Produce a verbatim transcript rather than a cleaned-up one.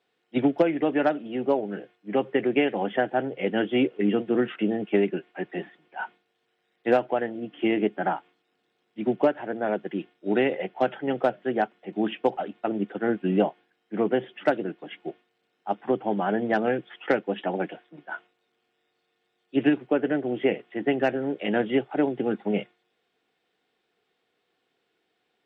미국과 유럽연합 이유가 오늘 유럽 대륙의 러시아산 에너지 의존도를 줄이는 계획을 발표했습니다. 백악관은 이 계획에 따라 미국과 다른 나라들이 올해 액화 천연가스 약 백오십억 입방미터를 늘려 유럽에 수출하게 될 것이고 앞으로 더 많은 양을 수출할 것이라고 밝혔습니다. 이들 국가들은 동시에 재생 가능 에너지 활용 등을 통해